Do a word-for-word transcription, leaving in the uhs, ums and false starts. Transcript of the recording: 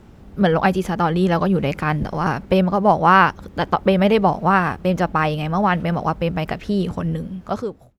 เหมือนลง ไอ จี Story แล้วก็อยู่ด้วยกันแต่ว่าเปรมก็บอกว่าแต่เปรมไม่ได้บอกว่าเปรมจะไปไงเมื่อวานเปรมบอกว่าเปรมไปกับพี่คนนึงก็คือ